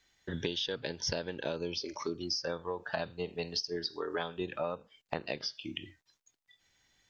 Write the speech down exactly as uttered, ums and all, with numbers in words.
Bishop and seven others, including several cabinet ministers, were rounded up and executed.